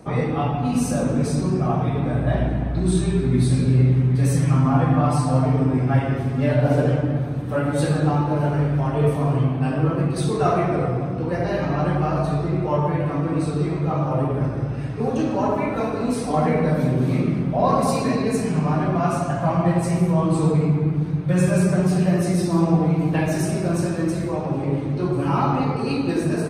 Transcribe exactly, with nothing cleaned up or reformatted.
आपकी सर्विस को टारगेट कर रहा है दूसरे प्रोड्यूसर के। जैसे हमारे पास ऑडिट हो गई, आई मेरा कजन है प्रोड्यूसर में काम कर रहा है ऑडिट फॉर्म में, मैंने बोला कि किसको टारगेट करो, तो कहता है हमारे पास जितनी कॉर्पोरेट कंपनीज होती है उनका ऑडिट करते हैं। तो वो जो कॉर्पोरेट कंपनीज ऑडिट कर रही होगी और इसी तरीके से हमारे पास अकाउंटेंसी फर्म्स होगी, बिजनेस कंसल्टेंसी फर्म होगी, टैक्सेस की कंसल्टेंसी फर्म होगी, तो वहाँ पे एक बिजनेस